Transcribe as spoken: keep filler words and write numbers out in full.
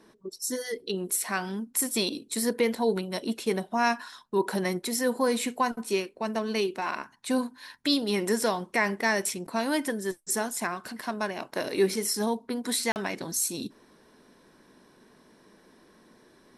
是隐藏自己就是变透明的一天的话，我可能就是会去逛街逛到累吧，就避免这种尴尬的情况，因为真的只是要想要看看罢了的，有些时候并不是要买东西。